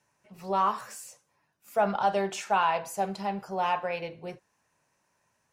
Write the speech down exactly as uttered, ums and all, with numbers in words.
Vlachs from other tribes sometimes collaborated with